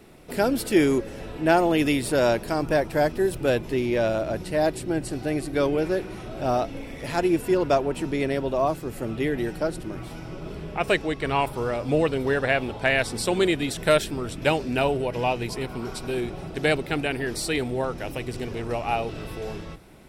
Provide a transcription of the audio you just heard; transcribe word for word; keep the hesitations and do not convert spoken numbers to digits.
It comes to not only these uh, compact tractors, but the uh, attachments and things that go with it. Uh, how do you feel about what you're being able to offer from Deere to your customers? I think we can offer uh, more than we ever have in the past, and so many of these customers don't know what a lot of these implements do. To be able to come down here and see them work, I think is going to be a real eye-opener for them.